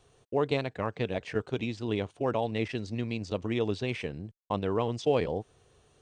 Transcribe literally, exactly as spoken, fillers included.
Organic architecture could easily afford all nations new means of realization, on their own soil.